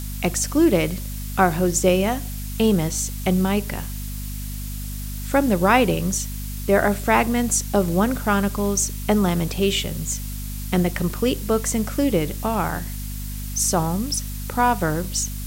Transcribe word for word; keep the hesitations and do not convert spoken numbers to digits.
Excluded are Hosea, Amos, and Micah. From the writings, there are fragments of First Chronicles and Lamentations, and the complete books included are Psalms, Proverbs,